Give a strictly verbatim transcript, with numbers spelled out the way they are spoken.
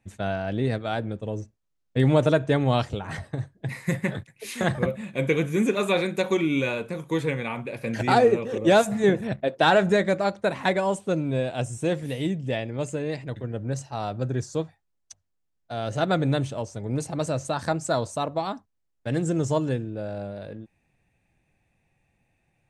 فليه هبقى قاعد مترصد؟ هما ثلاث ايام واخلع. انت كنت تنزل اصلا عشان تاكل تاكل كشري من عند افندينا ده أي- يا وخلاص. ابني، انت عارف دي كانت اكتر حاجه اصلا اساسيه في العيد. يعني مثلا إيه، احنا كنا بنصحى بدري الصبح. آه ساعات ما بننامش اصلا، كنا بنصحى مثلا الساعه خمسة او الساعه أربعة، فننزل نصلي ال-